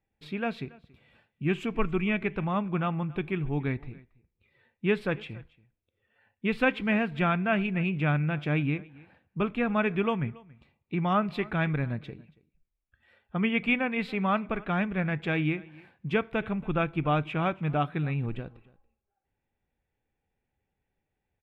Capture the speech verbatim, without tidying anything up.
وسیلہ سے یوسف پر دنیا کے تمام گناہ منتقل ہو گئے تھے۔ یہ سچ ہے۔ یہ سچ محض جاننا ہی نہیں جاننا چاہیے بلکہ ہمارے دلوں میں ایمان سے قائم رہنا چاہیے۔ ہمیں یقیناً اس ایمان پر قائم رہنا چاہیے جب تک ہم خدا کی بادشاہت میں داخل نہیں ہو جاتے۔